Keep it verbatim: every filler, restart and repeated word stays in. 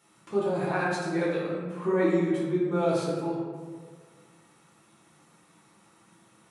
put our hands together and pray you to be merciful.